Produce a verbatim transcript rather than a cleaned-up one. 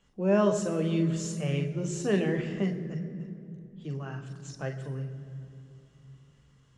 Well, so you've saved the sinner. He laughed spitefully.